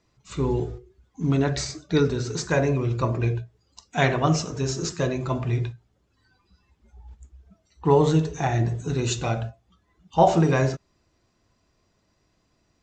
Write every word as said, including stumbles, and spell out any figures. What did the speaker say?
few minutes till this scanning will complete. And once this scanning complete, close it and restart. Hopefully guys,